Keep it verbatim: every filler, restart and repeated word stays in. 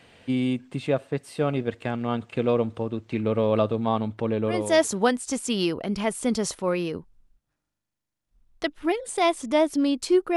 ti, ti ci affezioni perché hanno anche loro un po' tutti il loro lato umano, un po' le loro... Princess wants to see you and has sent us for you. The princess does me too great